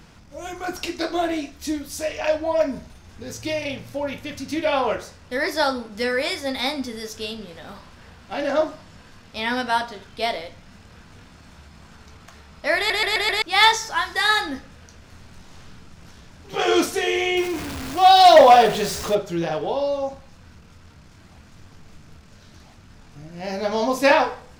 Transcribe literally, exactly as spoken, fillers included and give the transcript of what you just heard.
Alright, let's get the money to say I won this game. forty, fifty-two dollars. There is a there is an end to this game, you know. I know. And I'm about to get it. There it is. Yes, I'm done. Boosting. Whoa, I just clipped through that wall. And I'm almost out.